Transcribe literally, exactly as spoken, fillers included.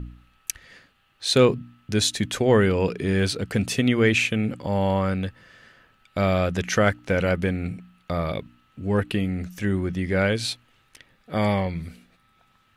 So this tutorial is a continuation on uh, the track that I've been uh, working through with you guys. Um,